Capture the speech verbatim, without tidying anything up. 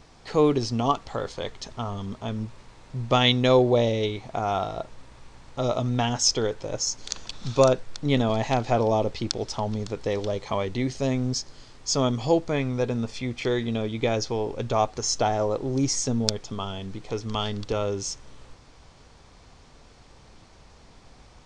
code is not perfect. Um, I'm by no way uh, a, a master at this, but you know, I have had a lot of people tell me that they like how I do things, so I'm hoping that in the future, you know, you guys will adopt a style at least similar to mine, because mine does